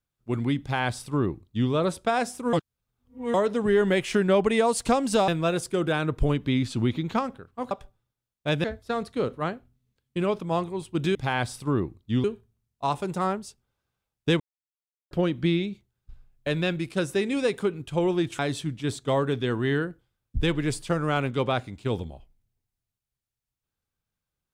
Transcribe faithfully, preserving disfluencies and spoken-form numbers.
when we pass through. You let us pass through. Guard the rear, make sure nobody else comes up, and let us go down to point B so we can conquer. Okay. And then, okay, sounds good, right? You know what the Mongols would do? Pass through. You oftentimes, they would point B, and then because they knew they couldn't totally try guys who just guarded their rear, they would just turn around and go back and kill them all.